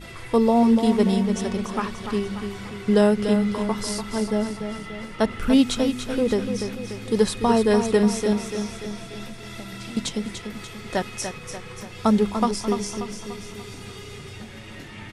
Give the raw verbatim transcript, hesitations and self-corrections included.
For long evenings are the crafty, lurking cross-spider that preacheth prudence to the spiders themselves, teacheth that under crosses